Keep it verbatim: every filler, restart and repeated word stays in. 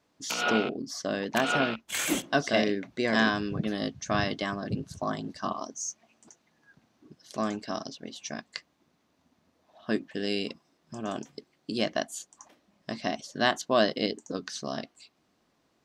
installed. So that's how. Okay, so, um, we're gonna try downloading Flying Cars. Flying Cars Racetrack. Hopefully, hold on. Yeah, that's okay. So that's what it looks like.